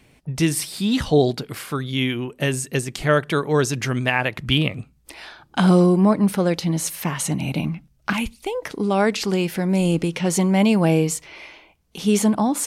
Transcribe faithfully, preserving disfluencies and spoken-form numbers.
Does he hold for you as, as a character or as a dramatic being? Oh, Morton Fullerton is fascinating. I think largely for me because in many ways, he's an all